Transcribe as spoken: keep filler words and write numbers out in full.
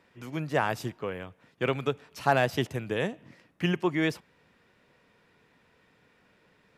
누군지 아실 거예요. 여러분도 잘 아실 텐데 빌립보 교회